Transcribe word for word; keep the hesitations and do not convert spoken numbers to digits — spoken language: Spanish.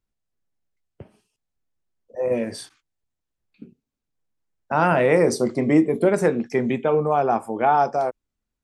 Eso. Ah, eso, el que invita, tú eres el que invita a uno a la fogata.